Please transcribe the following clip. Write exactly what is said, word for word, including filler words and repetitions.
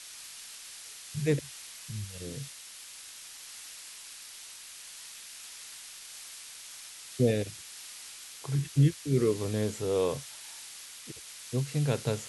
근데 네. 네. 그렇게 미국으로 보내서 욕심 같아서